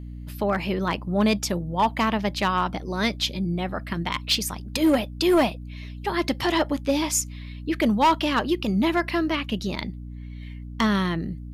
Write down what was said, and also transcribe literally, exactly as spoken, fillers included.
before who like wanted to walk out of a job at lunch and never come back. She's like, do it, do it. You don't have to put up with this. You can walk out. You can never come back again. Um,